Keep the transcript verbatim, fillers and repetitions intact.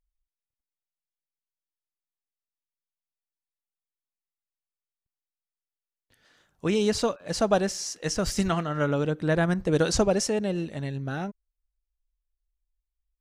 Oye, y eso, eso aparece, eso sí, no, no lo logro claramente, pero eso aparece en el, en el manga.